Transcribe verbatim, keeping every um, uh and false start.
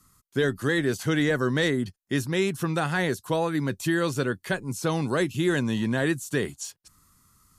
Their greatest hoodie ever made is made from the highest quality materials that are cut and sewn right here in the United States.